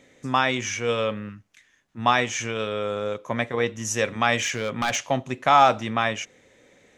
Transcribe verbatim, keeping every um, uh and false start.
mais, hum, mais, eh, como é que eu hei de dizer, mais, eh, mais complicado e mais